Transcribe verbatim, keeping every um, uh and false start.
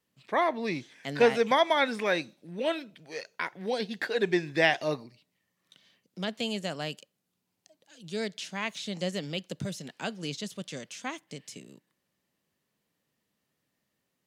Probably. Because like, in my mind, it's like, one, one, he could have been that ugly. My thing is that, like, your attraction doesn't make the person ugly. It's just what you're attracted to.